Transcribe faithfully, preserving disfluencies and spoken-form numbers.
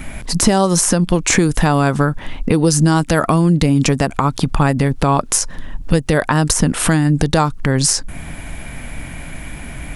To tell the simple truth, however, it was not their own danger that occupied their thoughts, but their absent friend, the doctor's.